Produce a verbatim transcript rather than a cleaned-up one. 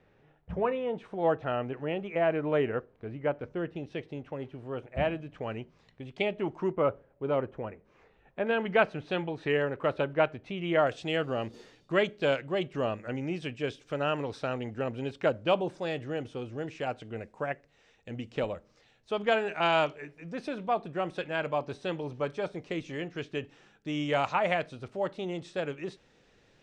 twenty inch floor tom that Randy added later, because he got the thirteen, sixteen, twenty-two first and added the twenty, because you can't do a Krupa without a twenty. And then we got some cymbals here, and of course I've got the T D R snare drum. Great, uh, great drum. I mean, these are just phenomenal sounding drums, and it's got double flange rims, so those rim shots are going to crack and be killer. So I've got, an, uh, this is about the drum set, not about the cymbals, but just in case you're interested, the uh, hi-hats is a fourteen inch set of is